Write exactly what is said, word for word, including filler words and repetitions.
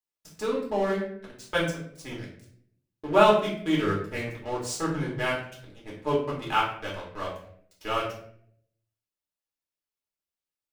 Still boring and expensive seeming, the wealthy pleader obtained a more certain advantage than he had hoped from the accidental grub, judge.